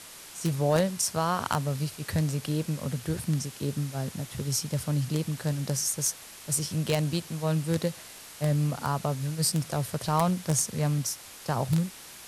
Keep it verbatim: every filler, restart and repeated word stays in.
sie wollen zwar, aber wie viel können sie geben oder dürfen sie geben, weil natürlich sie davon nicht leben können. Und das ist das, was ich ihnen gern bieten wollen würde. Ähm, aber wir müssen darauf vertrauen, dass wir haben uns da auch